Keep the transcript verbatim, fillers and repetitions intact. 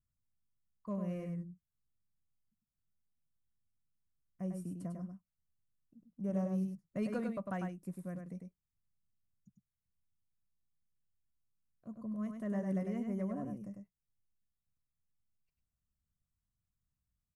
con el... Ay, sí, chama. Yo la vi. La vi con mi papá y qué fuerte. O como esta, la de la vida de Yaguara, ¿viste?